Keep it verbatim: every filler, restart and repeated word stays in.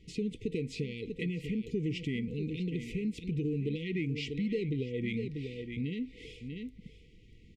Aggressionspotenzial, N F M-Kurve stehen und andere Fans bedrohen, beleidigen, Spieler beleidigen. Ne?